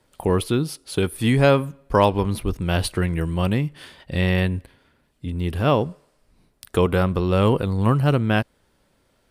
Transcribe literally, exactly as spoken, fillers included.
courses. So if you have problems with mastering your money and you need help, go down below and learn how to master